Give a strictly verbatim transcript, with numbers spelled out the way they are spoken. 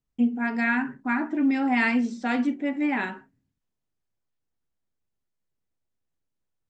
Tem que pagar quatro mil reais só de I P V A.